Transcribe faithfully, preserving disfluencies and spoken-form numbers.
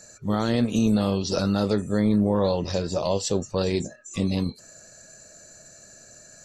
Brian Eno's Another Green World has also played an important